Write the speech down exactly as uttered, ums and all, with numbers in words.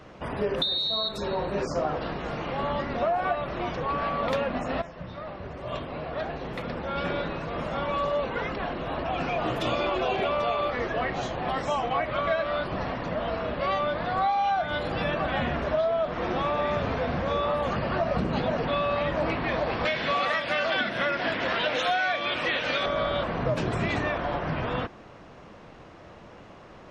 Starting on this side.